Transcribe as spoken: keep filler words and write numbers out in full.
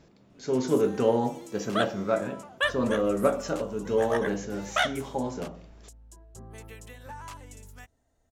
So, so the door, there's a left and right, right? So on the right side of the door, there's a seahorse. Uh.